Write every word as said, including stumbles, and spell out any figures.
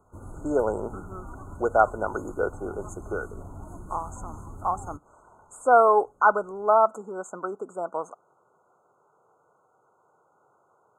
feeling mm-hmm. without the number you go to in security. Awesome. Awesome. So I would love to hear some brief examples